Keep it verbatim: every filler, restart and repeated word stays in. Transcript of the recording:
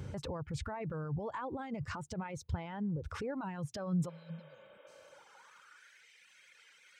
or prescriber will outline a customized plan with clear milestones.